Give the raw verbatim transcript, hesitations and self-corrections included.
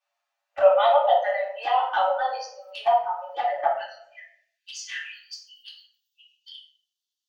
Romano pertenecía a una distinguida familia de Cappadocia y se había distinguido